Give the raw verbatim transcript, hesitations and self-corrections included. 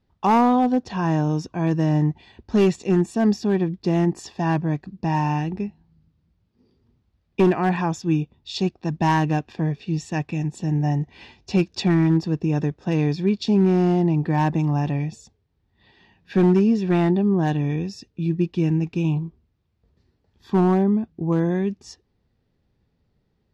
All the tiles are then placed in some sort of dense fabric bag. In our house, we shake the bag up for a few seconds and then take turns with the other players reaching in and grabbing letters. From these random letters, you begin the game. Form words